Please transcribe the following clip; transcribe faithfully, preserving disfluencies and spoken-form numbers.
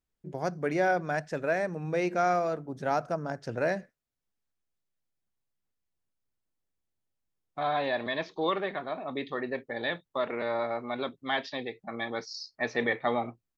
बहुत बढ़िया मैच चल रहा है, मुंबई का और गुजरात का मैच चल रहा है। हाँ यार, मैंने स्कोर देखा था अभी थोड़ी देर पहले, पर अ, मतलब मैच नहीं देखता मैं, बस ऐसे ही बैठा हुआ हूँ।